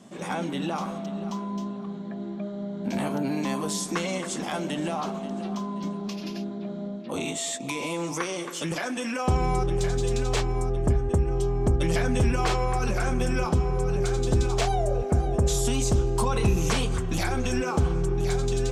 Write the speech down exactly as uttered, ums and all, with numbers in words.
Alhamdulillah. Never, never snitch. Alhamdulillah. We getting rich. Alhamdulillah. Alhamdulillah. Alhamdulillah. Alhamdulillah. Sweets caught it lit. Alhamdulillah.